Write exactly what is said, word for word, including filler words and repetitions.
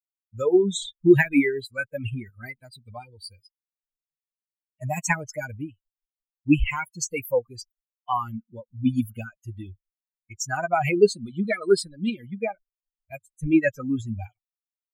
Those who have ears, let them hear, right? That's what the Bible says. And that's how it's got to be. We have to stay focused on what we've got to do. It's not about, hey, listen, but you got to listen to me, or you got to. That's, to me, that's a losing battle.